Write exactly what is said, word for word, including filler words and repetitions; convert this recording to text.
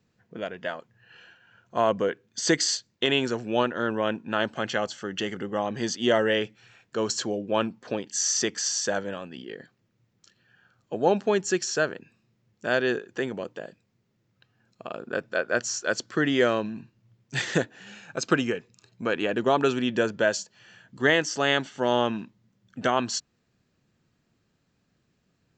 without a doubt. Uh, but six innings of one earned run, nine punch-outs for Jacob deGrom. His E R A goes to a one point six seven on the year. A one point six seven. That is, think about that. Uh, that that that's that's pretty um that's pretty good. But yeah, deGrom does what he does best. Grand slam from Dom